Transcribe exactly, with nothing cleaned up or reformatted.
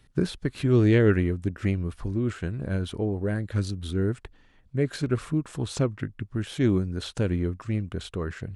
This peculiarity of the dream of pollution, as O. Rank has observed, makes it a fruitful subject to pursue in the study of dream distortion.